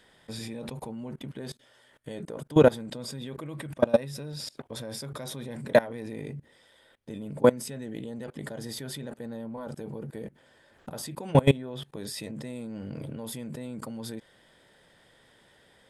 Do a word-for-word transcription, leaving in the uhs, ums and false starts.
asesinatos con múltiples eh, torturas. Entonces yo creo que para esas, o sea, estos casos ya graves de delincuencia deberían de aplicarse sí o sí la pena de muerte, porque así como ellos pues sienten, no sienten como se